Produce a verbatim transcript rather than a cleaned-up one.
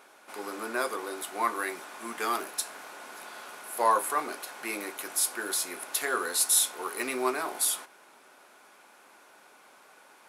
people in the Netherlands wondering who done it. Far from it being a conspiracy of terrorists or anyone else.